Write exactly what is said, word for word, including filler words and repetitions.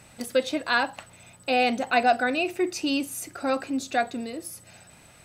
to switch it up. And I got Garnier Fructis Curl Construct Mousse.